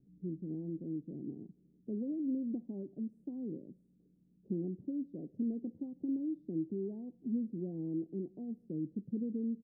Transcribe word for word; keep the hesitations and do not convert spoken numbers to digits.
turns around during Jeremiah. The Lord moved the heart of Cyrus, king of Persia, to make a proclamation throughout his realm and also to put it into